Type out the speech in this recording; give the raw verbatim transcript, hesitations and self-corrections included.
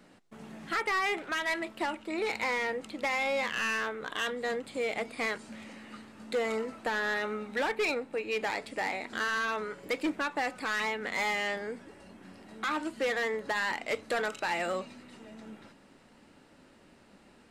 Hi guys, my name is Kelsey, and today um, I'm going to attempt doing some vlogging for you guys today. Um, this is my first time and I have a feeling that it's gonna fail.